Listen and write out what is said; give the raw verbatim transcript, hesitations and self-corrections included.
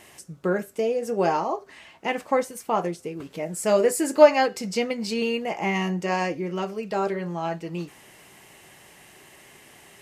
birthday as well. And of course, it's Father's Day weekend. So this is going out to Jim and Jean and uh, your lovely daughter-in-law, Denise.